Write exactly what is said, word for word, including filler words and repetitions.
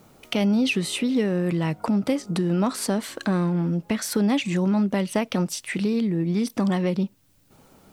Cani, je suis euh, la comtesse de Morsoff, un personnage du roman de Balzac intitulé « Le lys dans la vallée ».